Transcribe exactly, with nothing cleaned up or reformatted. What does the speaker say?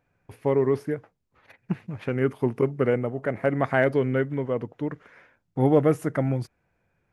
سفروا روسيا عشان يدخل طب، لان ابوه كان حلم حياته انه ابنه يبقى دكتور، وهو بس كان منصف.